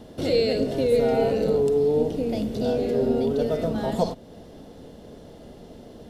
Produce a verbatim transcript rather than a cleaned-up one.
Thank you Thank you Thank you แล้วก็ต้องขอขอบ